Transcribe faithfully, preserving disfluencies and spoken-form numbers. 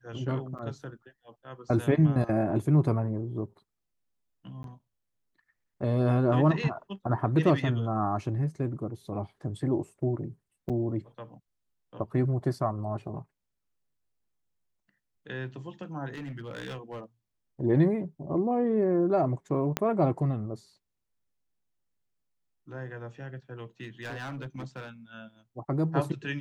مش جو عارف مكسر الدنيا وبتاع، بس ألفين ما ألفين وثمانية بالظبط. اه آه، طب هو انت انا ايه ح- طفولتك انا بتحكي حبيته لي بايه عشان بقى؟ عشان هيث ليدجر الصراحه، تمثيله اسطوري اسطوري. آه طبعا طبعا. تقييمه تسعة من عشرة. إيه طفولتك مع الانمي بقى، ايه اخبارك؟ الانمي والله، لا ما كنتش بتفرج على كونان بس. لا يا جدع، في حاجات حلوه كتير، يعني عندك مثلا وحاجات هاو تو بسيطه. ترين